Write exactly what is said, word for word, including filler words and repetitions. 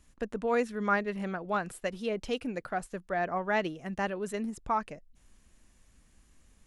But the boys reminded him at once that he had taken the crust of bread already and that it was in his pocket.